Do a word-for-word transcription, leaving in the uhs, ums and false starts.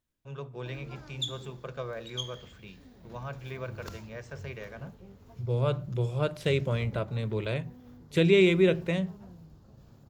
हम लोग बोलेंगे कि तीन सौ से ऊपर का वैल्यू होगा तो फ्री, तो वहाँ डिलीवर कर देंगे, ऐसा सही रहेगा ना? बहुत बहुत सही पॉइंट आपने बोला है। चलिए ये भी रखते हैं।